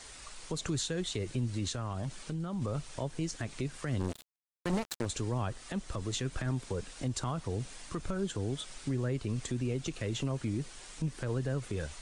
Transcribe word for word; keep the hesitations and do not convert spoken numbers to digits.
was to associate in the design the number of his active friends. The next was to write and publish a pamphlet entitled Proposals Relating to the Education of Youth in Philadelphia.